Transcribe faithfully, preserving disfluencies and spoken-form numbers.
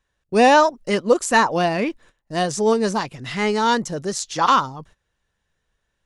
Well, it looks that way, as long as I can hang on to this job.